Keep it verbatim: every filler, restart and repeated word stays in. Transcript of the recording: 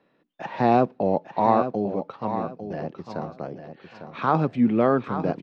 have or are overcoming that, it sounds like. How have you learned from that